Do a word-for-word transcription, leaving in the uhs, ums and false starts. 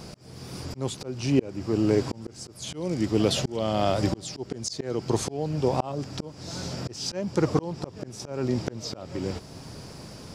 nostalgia di quelle conversazioni, di, quella sua, di quel suo pensiero profondo, alto e sempre pronto a pensare l'impensabile.